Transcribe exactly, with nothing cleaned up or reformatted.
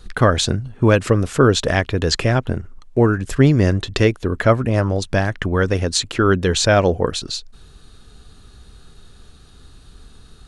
Carson, who had from the first acted as captain, ordered three men to take the recovered animals back to where they had secured their saddle horses.